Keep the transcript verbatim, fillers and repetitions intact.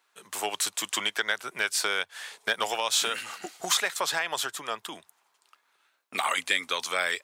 bijvoorbeeld to, toen ik er net, net, uh, net nog was. Uh, hoe, hoe slecht was Heijmans er toen aan toe? Nou, ik denk dat wij